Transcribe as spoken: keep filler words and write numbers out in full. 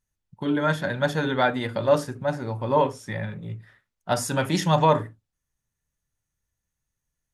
كل مشهد المشهد اللي بعديه خلاص اتمسك وخلاص يعني. اصل مفيش مفر.